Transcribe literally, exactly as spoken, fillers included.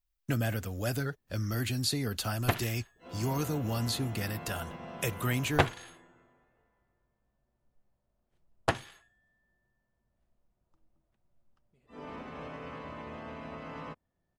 No matter the weather, emergency, or time of day, you're the ones who get it done. At Grainger,